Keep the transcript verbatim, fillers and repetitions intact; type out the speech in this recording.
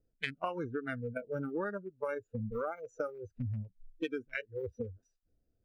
And always remember that when a word of advice from Dariah Sellers can help, it is at your service.